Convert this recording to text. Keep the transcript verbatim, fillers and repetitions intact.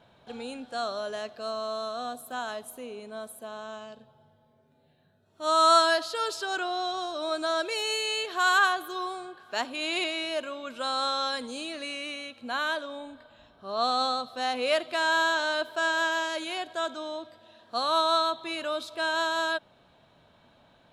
mint a leka, szálszín a szár. Alsó soron a mi házunk, fehér rózsa nyílik nálunk. Ha fehérkál, fejért adok, ha piroskál,